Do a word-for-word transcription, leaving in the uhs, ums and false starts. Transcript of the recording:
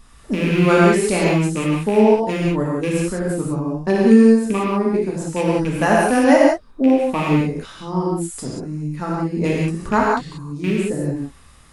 And who understands the full import of this principle, and whose mind becomes fully possessed of it, will find it constantly coming into practical use and